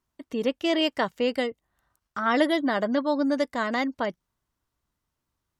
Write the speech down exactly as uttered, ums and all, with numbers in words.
തിരക്കേറിയ കഫേകൾ, ആളുകൾ നടന്നുപോകുന്നത് കാണാൻ പറ്റും.